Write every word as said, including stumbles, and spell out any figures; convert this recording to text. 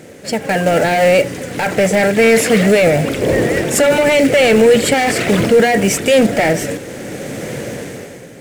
Mucha calor, a, ver, a pesar de eso llueve. Somos gente de muchas culturas distintas.